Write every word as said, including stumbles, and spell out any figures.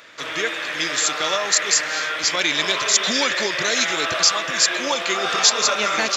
Бег, минус Соколаускас. Посмотри, Леметов, сколько он проигрывает. Ты посмотри, сколько ему пришлось отыграть.